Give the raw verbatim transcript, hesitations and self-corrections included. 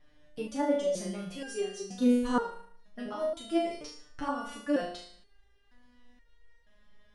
Intelligence and enthusiasm give power, and ought to give it power for good.